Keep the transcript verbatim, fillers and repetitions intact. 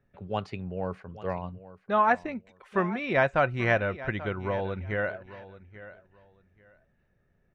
wanting more from Thrawn. No, I think for me, I thought he had a pretty good role in here.